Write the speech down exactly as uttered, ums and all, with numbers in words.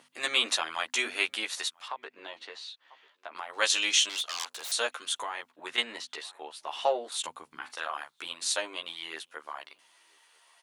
In the meantime, I do here give this public notice that my resolutions are to circumscribe within this discourse the whole stock of matter I have been so many years providing.